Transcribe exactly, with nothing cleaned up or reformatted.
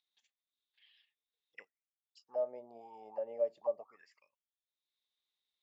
ちなみに何が一番得意ですか？